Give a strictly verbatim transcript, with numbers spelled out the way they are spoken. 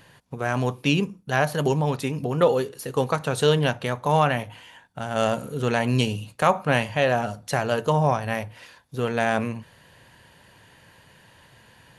và một tím. Đó sẽ là bốn môn chính. Bốn đội sẽ gồm các trò chơi như là kéo co này, ờ, rồi là nhảy cóc này, hay là trả lời câu hỏi này, rồi là